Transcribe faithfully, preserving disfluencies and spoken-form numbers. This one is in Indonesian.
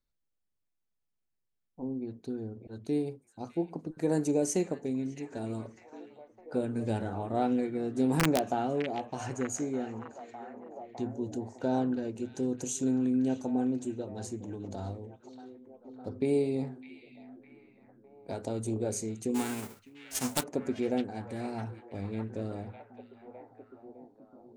Oh gitu ya. Berarti aku kepikiran juga sih, kepingin sih kalau ke negara orang kayak gitu. Cuman nggak tahu apa aja sih yang dibutuhkan kayak gitu. Terus link-linknya kemana juga masih belum tahu. Tapi nggak tahu juga sih. Cuma sempat kepikiran ada pengen ke